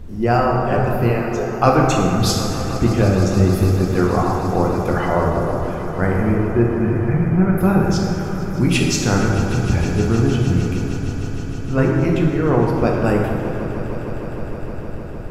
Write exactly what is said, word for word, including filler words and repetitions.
yell at the fans and other teams because they think that they're wrong or that they're horrible, right? I mean, I never thought of this. We should start a competitive religion league. Like intramurals, but like